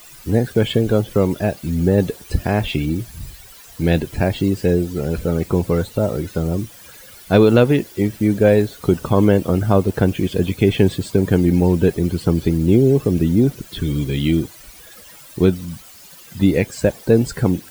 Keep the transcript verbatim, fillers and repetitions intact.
Next question comes from at Medtashi. Medtashi says, Assalamualaikum for a start. Waalaikumsalam. I would love it if you guys could comment on how the country's education system can be molded into something new from the youth to the youth. Would the acceptance com